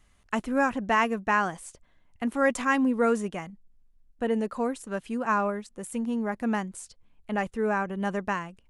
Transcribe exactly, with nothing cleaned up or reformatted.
I threw out a bag of ballast, and for a time we rose again. But in the course of a few hours the sinking recommenced, and I threw out another bag.